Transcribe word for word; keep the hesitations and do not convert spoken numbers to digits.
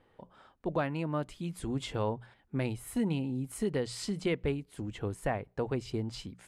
不管你有没有踢足球，每四年一次的世界杯足球赛都会掀起